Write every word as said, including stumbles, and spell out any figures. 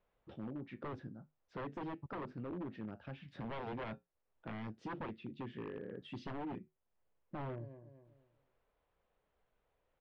同的物质构成的，所以这些构成的物质呢，它是存在一个呃机会去就是去相遇。嗯。